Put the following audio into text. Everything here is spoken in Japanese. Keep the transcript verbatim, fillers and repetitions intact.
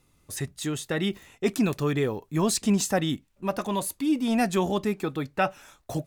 設置をしたり、駅のトイレを洋式にしたり、またこのスピーディーな情報提供といった国